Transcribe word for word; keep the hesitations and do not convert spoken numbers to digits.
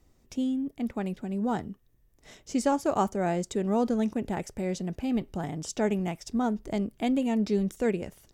nineteen and twenty twenty-one. She's also authorized to enroll delinquent taxpayers in a payment plan starting next month and ending on June thirtieth,